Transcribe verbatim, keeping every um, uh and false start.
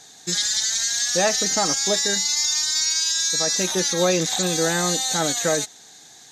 They actually kind of flicker. If I take this away and spin it around, it kind of tries